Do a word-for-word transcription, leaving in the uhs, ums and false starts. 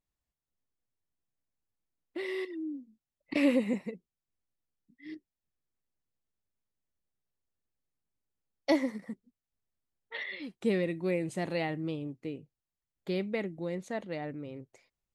Qué vergüenza realmente. Qué vergüenza realmente.